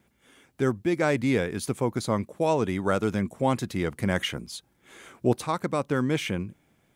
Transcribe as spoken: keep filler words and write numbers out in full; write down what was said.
Their big idea is to focus on quality rather than quantity of connections. We'll talk about their mission